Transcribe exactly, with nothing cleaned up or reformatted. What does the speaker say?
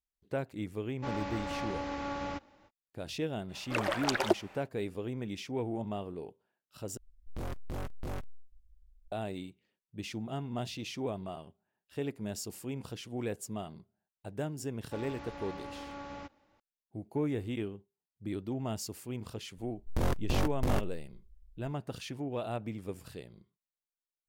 משותק האיברים על ידי ישוע. כאשר האנשים הביאו את משותק האיברים אל ישוע, הוא אמר לו, חזק איי, בשומעם מה שישוע אמר. חלק מהסופרים חשבו לעצמם, אדם זה מחלל את הקודש. הוא כה יהיר, ביודעו מה הסופרים חשבו, ישוע אמר להם, למה תחשבו רעה בלבבכם?